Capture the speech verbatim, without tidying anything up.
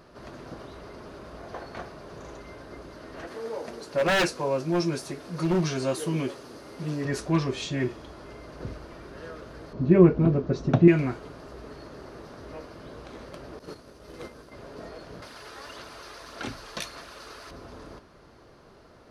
Стараюсь по возможности глубже засунуть винирез-кожу в щель. Делать надо постепенно.